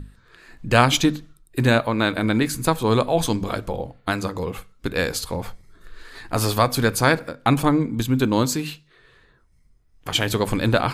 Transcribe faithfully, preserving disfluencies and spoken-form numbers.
Da steht in der, an der nächsten Zapfsäule auch so ein Breitbau Einser Golf mit R S drauf. Also es war zu der Zeit, Anfang bis Mitte neunzig, wahrscheinlich sogar von Ende